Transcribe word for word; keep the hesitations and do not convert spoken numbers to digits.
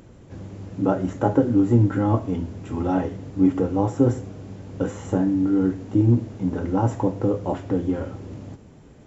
but it started losing ground in July with the losses accelerating in the last quarter of the year